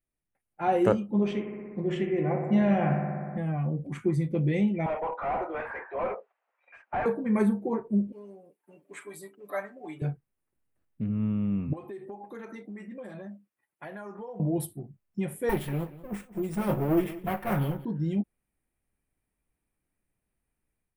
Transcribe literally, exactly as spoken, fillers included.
Tá. Aí, quando eu cheguei, quando eu cheguei lá, tinha, tinha um cuscuzinho também, lá na bancada do refeitório. Aí eu comi mais um, co- um, um, um cuscuzinho com carne moída. Hum, Botei pouco porque eu já tinha comido de manhã, né? Aí na hora do almoço, pô, tinha feijão, cuscuz, arroz, macarrão, tudinho.